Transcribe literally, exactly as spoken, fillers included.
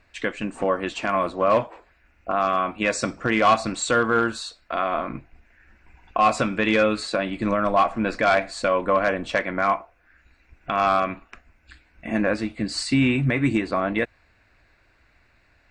description for his channel as well. Um, he has some pretty awesome servers, um, awesome videos. Uh, you can learn a lot from this guy, so go ahead and check him out. Um, and as you can see, maybe he is on yet.